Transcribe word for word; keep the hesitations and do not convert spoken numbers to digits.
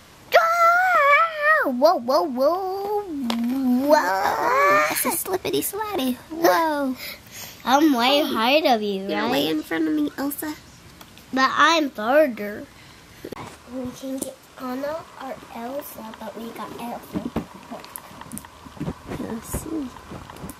Whoa, whoa, whoa, whoa. It's a slippity slidey. Whoa. I'm way oh, ahead of you, You're right? way in front of me, Elsa. But I'm further. We can get Anna or Elsa, but we got Elsa. Let's see.